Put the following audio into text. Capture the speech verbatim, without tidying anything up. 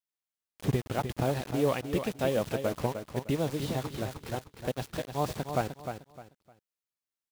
Für den Drahtball hat Leo ein dickes Seil auf dem Balkon, mit dem er sich herablassen kann, wenn das Treppenhaus verqualmt.